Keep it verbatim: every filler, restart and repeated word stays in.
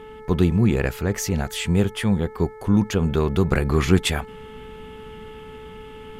podejmuje refleksję nad śmiercią jako kluczem do dobrego życia.